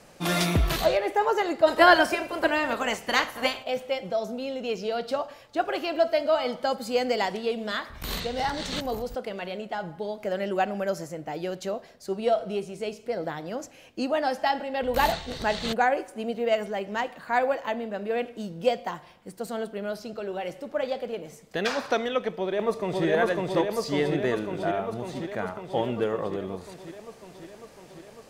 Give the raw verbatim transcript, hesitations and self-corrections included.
Oigan, estamos en el conteo de los cien punto nueve mejores tracks de este dos mil dieciocho. Yo, por ejemplo, tengo el top cien de la D J Mag, que me da muchísimo gusto que Marianita Bo quedó en el lugar número sesenta y ocho, subió dieciséis peldaños. Y bueno, está en primer lugar Martin Garrix, Dimitri Vegas Like Mike, Hardwell, Armin van Buuren y Guetta. Estos son los primeros cinco lugares. ¿Tú por allá qué tienes? Tenemos también lo que podríamos considerar el top cien de la música under o de los